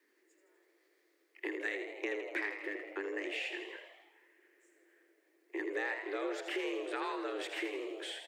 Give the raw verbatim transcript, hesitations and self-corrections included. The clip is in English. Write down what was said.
and they impacted a nation. And that those kings, all those kings,